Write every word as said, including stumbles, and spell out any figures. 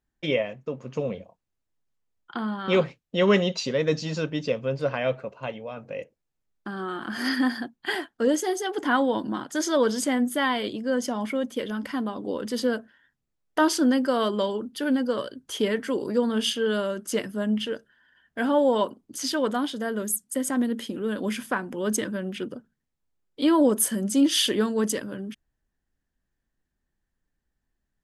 点都不重要，啊因为因为你体内的机制比减分制还要可怕一万倍。啊，我就先先不谈我嘛，这是我之前在一个小红书帖上看到过，就是当时那个楼就是那个帖主用的是减分制，然后我其实我当时在楼在下面的评论我是反驳减分制的，因为我曾经使用过减分制。